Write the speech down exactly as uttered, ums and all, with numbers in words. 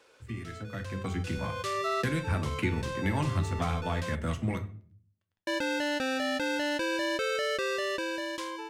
fiilis ja kaikki on tosi kivaa. Ja nyt hän on kirurgi, niin onhan se vähän vaikeaa, jos mulle